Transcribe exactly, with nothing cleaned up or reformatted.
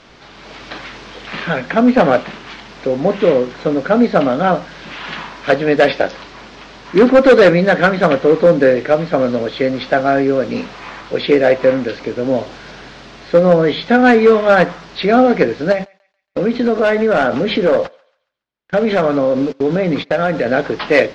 神様ともっとその神様が始め出したということで、みんな神様と尊んで神様の教えに従うように教えられてるんですけども、その従いようが違うわけですね。お道の場合にはむしろ神様のご命に従うんじゃなくて、